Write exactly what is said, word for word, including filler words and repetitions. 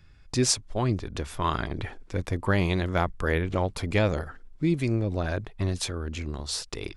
disappointed to find that the grain evaporated altogether, leaving the lead in its original state.